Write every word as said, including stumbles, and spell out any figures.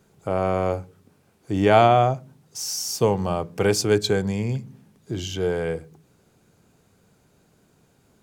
Ja som presvedčený, že